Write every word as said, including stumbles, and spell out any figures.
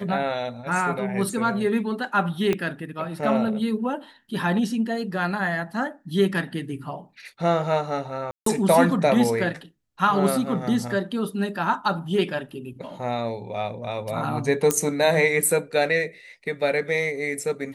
है ना। हाँ हाँ, सुना तो है उसके सुना बाद ये है। भी बोलता है अब ये करके दिखाओ, इसका मतलब हाँ ये हुआ कि हनी सिंह का एक गाना आया था, ये करके दिखाओ, हाँ हाँ हाँ हाँ, तो उसी को टॉन्ट था डिस वो एक। करके, हाँ हाँ उसी को हाँ हाँ डिस हाँ करके उसने कहा अब ये करके दिखाओ। हाँ, वाह वाह वाह, मुझे हाँ तो सुनना है ये सब गाने के बारे में, ये सब